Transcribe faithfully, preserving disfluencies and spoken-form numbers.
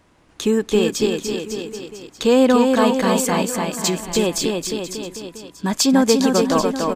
きゅうページ、敬老会開催じゅっページ、街の出来事